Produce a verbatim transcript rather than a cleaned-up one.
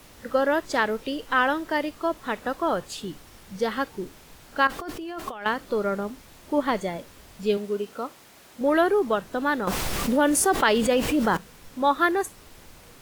ବର୍ଗର ଚାରୋଟି ଆଳଙ୍କାରିକ ଫାଟକ ଅଛି, ଯାହାକୁ କାକତୀୟ କଳା ତୋରଣମ୍ କୁହାଯାଏ, ଯେଉଁଗୁଡ଼ିକ ମୂଳରୁ ବର୍ତ୍ତମାନ ଧ୍ୱଂସ ପାଇଯାଇଥିବା ମହାନ